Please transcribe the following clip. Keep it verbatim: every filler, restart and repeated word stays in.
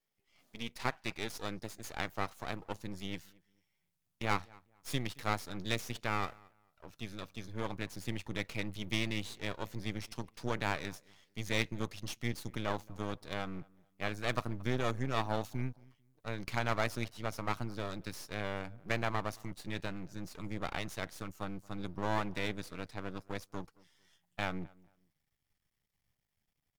wie die Taktik ist und das ist einfach vor allem offensiv, ja, ziemlich krass und lässt sich da auf diesen, auf diesen höheren Plätzen ziemlich gut erkennen, wie wenig äh, offensive Struktur da ist, wie selten wirklich ein Spielzug gelaufen wird. Ähm, ja, das ist einfach ein wilder Hühnerhaufen und keiner weiß so richtig, was er machen soll und das, äh, wenn da mal was funktioniert, dann sind es irgendwie über Einzelaktionen von, von LeBron, Davis oder teilweise auch Westbrook. Ähm,